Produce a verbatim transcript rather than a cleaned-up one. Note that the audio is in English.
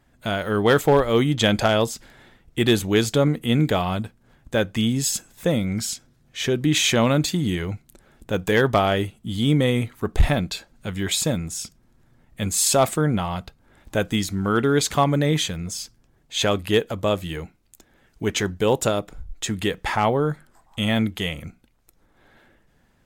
uh, or wherefore, O ye Gentiles, it is wisdom in God that these things should be shown unto you, that thereby ye may repent of your sins, and suffer not that these murderous combinations shall get above you, which are built up to get power and gain.